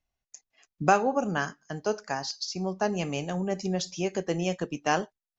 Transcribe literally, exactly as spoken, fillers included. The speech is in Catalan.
Va governar, en tot cas, simultàniament a una dinastia que tenia capital